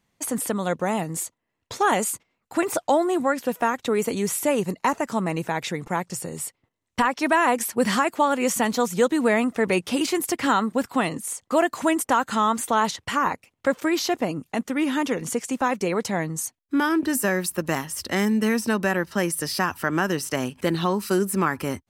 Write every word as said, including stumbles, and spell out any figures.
and similar brands. Plus, Quince only works with factories that use safe and ethical manufacturing practices. Pack your bags with high-quality essentials you'll be wearing for vacations to come with Quince. Go to quince.com slash pack for free shipping and three sixty-five day returns. Mom deserves the best, and there's no better place to shop for Mother's Day than Whole Foods Market.